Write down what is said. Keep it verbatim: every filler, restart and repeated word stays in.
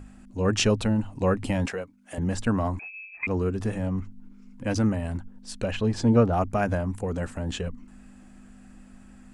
Lord Chiltern, Lord Cantrip, and Mister Monk alluded to him as a man specially singled out by them for their friendship.